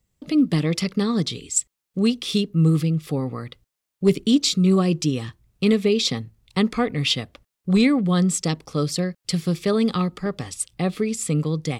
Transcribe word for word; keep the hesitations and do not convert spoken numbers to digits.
developing better technologies. We keep moving forward. With each new idea, innovation, and partnership, we're one step closer to fulfilling our purpose every single day.